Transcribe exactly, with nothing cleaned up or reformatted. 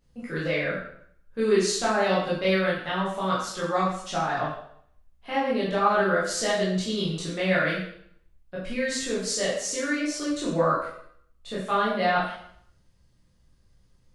banker there, who is styled the Baron Alphonse de Rothschild, having a daughter of seventeen to marry, appears to have set seriously to work to find out